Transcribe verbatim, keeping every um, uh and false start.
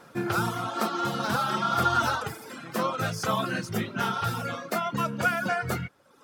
Ah, corazones binaron.